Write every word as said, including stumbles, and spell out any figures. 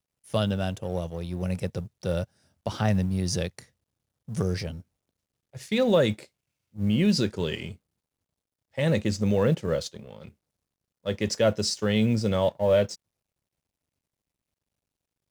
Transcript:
fundamental level. You want to get the the behind the music version. I feel like musically, Panic is the more interesting one. Like, it's got the strings and all, all that.